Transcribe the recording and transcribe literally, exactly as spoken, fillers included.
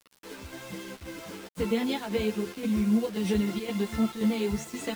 Cette dernière avait évoqué l'humour de Geneviève de Fontenay et aussi sa